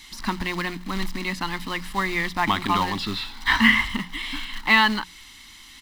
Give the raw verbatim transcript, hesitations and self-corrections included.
company, Women's Media Center, for like four years back My in college. My condolences. And